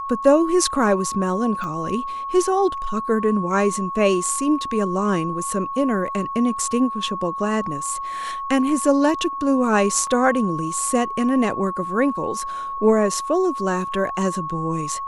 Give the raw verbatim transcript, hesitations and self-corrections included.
But though his cry was melancholy, his old puckered and wizened face seemed to be aligned with some inner and inextinguishable gladness, and his electric blue eyes, startlingly set in a network of wrinkles, were as full of laughter as a boy's.